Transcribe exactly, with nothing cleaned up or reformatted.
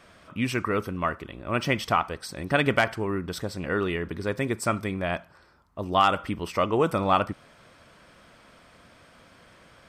user growth and marketing. I want to change topics and kind of get back to what we were discussing earlier, because I think it's something that a lot of people struggle with, and a lot of people